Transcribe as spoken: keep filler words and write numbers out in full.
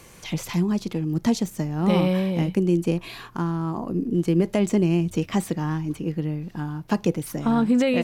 잘 사용하지를 못하셨어요. 네. 네, 근데 이제 어, 이제 몇 달 전에 제 가스가 이제 이거를 어, 받게 됐어요. 아, 굉장히 네.